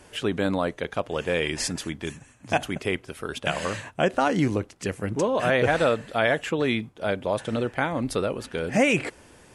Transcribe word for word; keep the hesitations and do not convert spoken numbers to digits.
actually been like a couple of days since we did since we taped the first hour. I thought you looked different. Well, I had a I actually I lost another pound, so that was good. Hey,